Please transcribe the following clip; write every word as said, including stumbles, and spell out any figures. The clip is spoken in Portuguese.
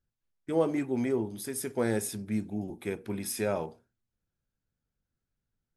Tem um amigo meu, não sei se você conhece Bigu, que é policial.